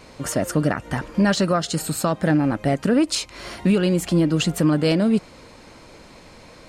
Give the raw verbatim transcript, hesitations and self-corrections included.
Svetskog rata. Naše gošće su sopran Ana Petrović, violiniskinja Dušica Mladenović